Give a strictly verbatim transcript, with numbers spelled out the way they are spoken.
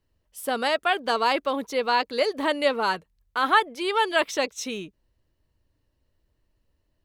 समय पर दवाइ पहुँचेबाक लेल धन्यवाद। अहाँ जीवन रक्षक छी।